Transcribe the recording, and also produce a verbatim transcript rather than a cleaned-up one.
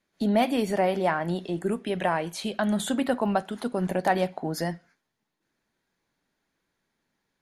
I media israeliani e i gruppi ebraici hanno subito combattuto contro tali accuse.